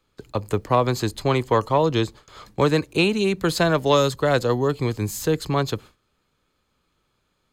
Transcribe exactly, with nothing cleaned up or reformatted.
of the province's twenty-four colleges, more than eighty-eight percent of Loyalist grads are working within six months of